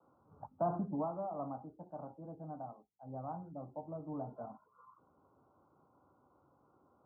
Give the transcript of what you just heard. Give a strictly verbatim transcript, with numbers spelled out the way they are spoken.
Està situada a la mateixa carretera general, a llevant del poble d'Oleta.